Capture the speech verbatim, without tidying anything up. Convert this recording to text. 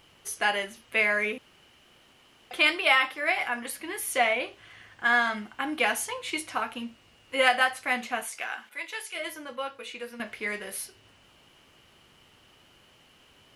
That is very, can be accurate, I'm just gonna say. Um, I'm guessing she's talking, yeah, that's Francesca. Francesca is in the book, but she doesn't appear this